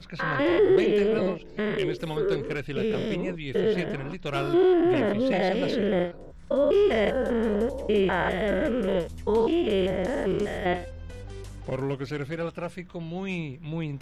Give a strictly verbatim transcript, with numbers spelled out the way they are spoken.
que se mantienen veinte grados en este momento en Jerez y la Campiña, diecisiete en el litoral, dieciséis en la sierra. Por lo que se refiere al tráfico, muy, muy